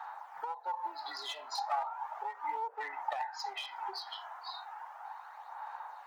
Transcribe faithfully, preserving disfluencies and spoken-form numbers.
Both of these decisions are regulatory taxation decisions.